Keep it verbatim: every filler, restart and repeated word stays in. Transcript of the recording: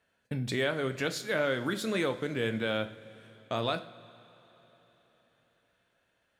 And yeah, it just uh, recently opened, and uh, uh, let